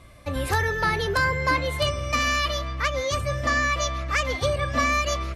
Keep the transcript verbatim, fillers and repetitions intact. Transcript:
아니 서른 마리 만 마리 쉰